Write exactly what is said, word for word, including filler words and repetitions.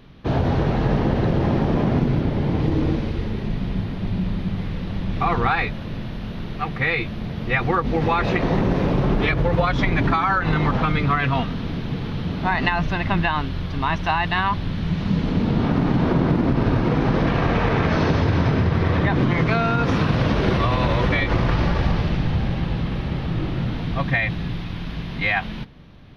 All right. Okay. Yeah, we're we're washing. Yeah, we're washing the car, and then we're coming right home. All right, now it's going to come down to my side now. Yep, there it goes. Oh, okay. Okay. Yeah.